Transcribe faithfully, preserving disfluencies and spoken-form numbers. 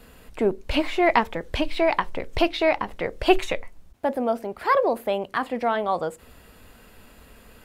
drew picture after picture after picture after picture. But the most incredible thing after drawing all those